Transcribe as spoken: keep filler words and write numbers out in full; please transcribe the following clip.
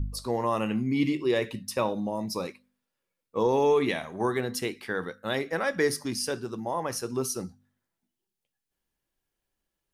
what's going on. And immediately I could tell mom's like, oh yeah, we're going to take care of it. And I, and I basically said to the mom, I said, listen,